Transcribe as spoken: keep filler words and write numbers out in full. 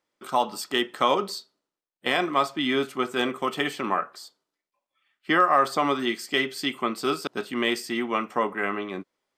called escape codes and must be used within quotation marks. Here are some of the escape sequences that you may see when programming in